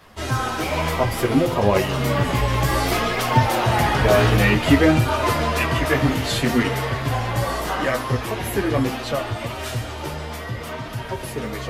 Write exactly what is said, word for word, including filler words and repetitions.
カプセルも可愛い。いやいいね、駅弁、駅弁渋い。いやこれカプセルがめっちゃカプセルめっちゃ